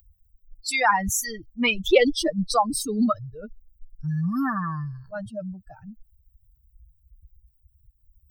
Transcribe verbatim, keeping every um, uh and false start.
居然是每天全妆出门的啊，完全不敢。